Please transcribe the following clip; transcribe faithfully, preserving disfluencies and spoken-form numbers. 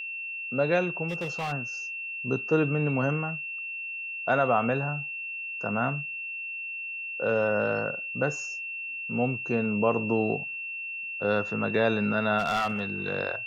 مجال الكمبيوتر ساينس بيطلب مني مهمة انا بعملها، تمام. آه بس ممكن برضو آه في مجال ان انا اعمل آه